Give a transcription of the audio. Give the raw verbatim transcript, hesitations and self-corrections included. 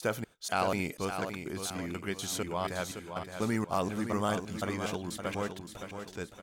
Stephanie, Sally, both like it's a great to see you. Let me, uh, let me remind everybody that special that